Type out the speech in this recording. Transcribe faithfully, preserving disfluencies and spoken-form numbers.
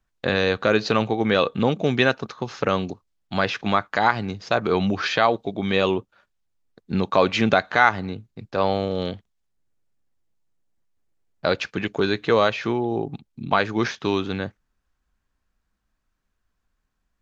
É, eu quero adicionar um cogumelo. Não combina tanto com o frango, mas com uma carne, sabe? Eu murchar o cogumelo no caldinho da carne. Então, é o tipo de coisa que eu acho mais gostoso, né?